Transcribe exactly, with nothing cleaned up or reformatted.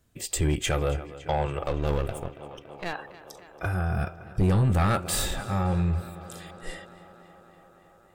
to each other on a lower level. Yeah. Uh, beyond that, um,